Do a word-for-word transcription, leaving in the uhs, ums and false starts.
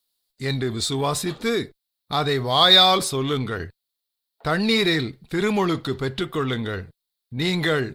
என்று விசுவாசித்து அதை வாயால் சொல்லுங்கள். தண்ணீரில் திருமுழுக்கு பெற்றுக்கொள்ளுங்கள். நீங்கள்